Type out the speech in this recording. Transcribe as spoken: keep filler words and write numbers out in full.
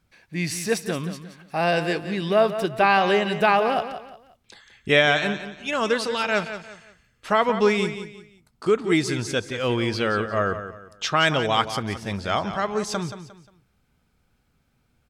These systems uh, that we love to dial in and dial up. Yeah, and, you know, there's a lot of probably good reasons that the O Es are, are trying to lock some of these things out, and probably some